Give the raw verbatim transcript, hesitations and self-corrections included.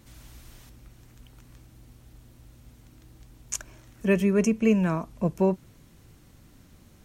Rydw i wedi blino o bob